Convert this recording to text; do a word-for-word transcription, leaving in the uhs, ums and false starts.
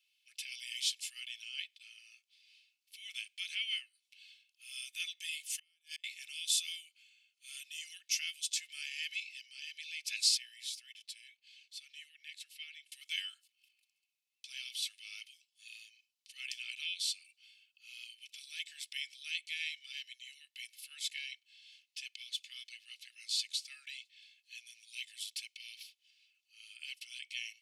retaliation Friday night uh, for that. But however, uh, that'll be Friday, and also uh, New York travels to Miami, and Miami leads that series three to two. So New York Knicks are fighting for their playoff survival um, Friday night also. Uh, with the Lakers being the late game, Miami, New York being the first game, tip-off's probably roughly around six thirty, and then the Lakers will tip off uh, after that game